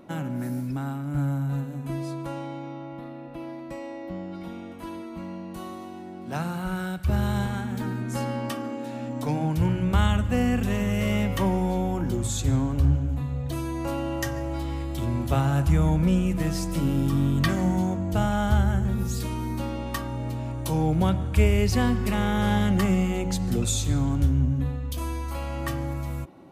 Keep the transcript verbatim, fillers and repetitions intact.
más. La paz con un mar de revolución invadió mi destino. Paz como aquella gran explosión